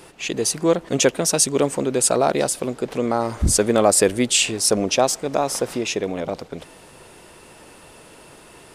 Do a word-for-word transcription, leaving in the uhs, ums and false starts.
Și, desigur, încercăm să asigurăm fondul de salarii astfel încât lumea să vină la servici, să muncească, dar să fie și remunerată pentru